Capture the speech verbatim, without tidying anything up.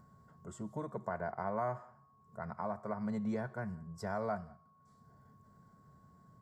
Bersyukur kepada Allah karena Allah telah menyediakan jalan